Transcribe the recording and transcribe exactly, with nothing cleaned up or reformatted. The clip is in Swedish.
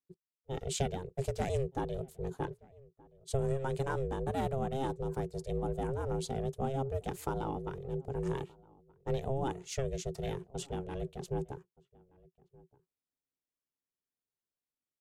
kedjan, vilket jag inte hade gjort för mig själv. Så hur man kan använda det då, det är att man faktiskt involverar någon och säger, vet du vad, jag brukar falla av vagnen på den här. Men i år, tjugo tjugotre, då skulle jag vilja lyckas med detta.